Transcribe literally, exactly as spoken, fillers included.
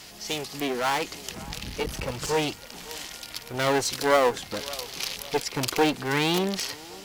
seems to be right. It's complete. I know this is gross, but it's complete greens.